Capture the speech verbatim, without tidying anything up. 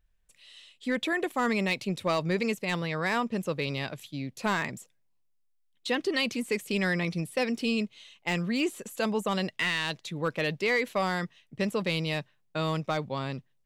He returned to farming in nineteen twelve, moving his family around Pennsylvania a few times. Jump to nineteen sixteen or nineteen seventeen, and Reese stumbles on an ad to work at a dairy farm in Pennsylvania owned by one